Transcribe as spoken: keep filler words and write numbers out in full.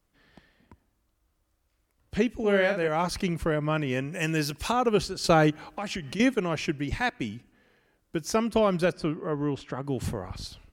People are out there asking for our money, and, and there's a part of us that say, I should give and I should be happy, but sometimes that's a, a real struggle for us.